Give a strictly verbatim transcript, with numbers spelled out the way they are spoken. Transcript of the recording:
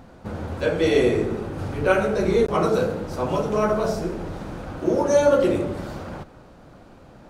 දැන් මේ පිටානින්ද ගියේ පනත සම්මත වුණාට පස්සේ ඕනෑම කෙනෙක්